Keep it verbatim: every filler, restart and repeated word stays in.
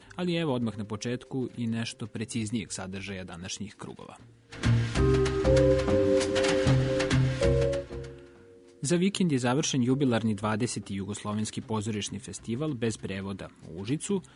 Ali evo odmah na početku i nešto preciznijeg sadržaja današnjih krugova. Za vikend je završen jubilarni dvadeseti Jugoslovenski pozorišni festival bez prevoda u Užicu,